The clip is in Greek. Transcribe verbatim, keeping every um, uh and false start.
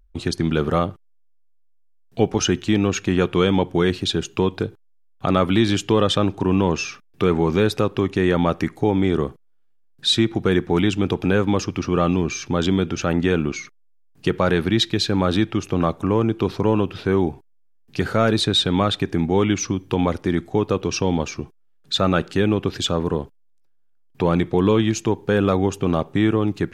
είχε στην πλευρά, όπως εκείνος και για το αίμα που έχησες τότε, αναβλύζεις τώρα σαν κρουνός, το ευωδέστατο και ιαματικό μύρο, σύ που περιπολείς με το πνεύμα σου τους ουρανούς, μαζί με τους αγγέλους, και παρευρίσκεσαι μαζί τους στον ακλόνητο θρόνο του Θεού, και χάρισες σε μας και την πόλη σου το μαρτυρικότατο σώμα σου, σαν ακαίνωτο θησαυρό. Το ανυπολόγιστο πέλαγος των απείρων και